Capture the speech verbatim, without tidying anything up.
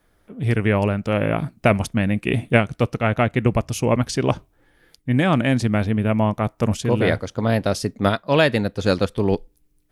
hirviöolentoja ja tämmöistä meininkiä. Ja totta kai kaikki dupattu suomeksi silloin. Niin ne on ensimmäisiä, mitä mä oon kattonut silleen. Kovia, koska mä en taas sit, mä oletin, että sieltä olisi tullut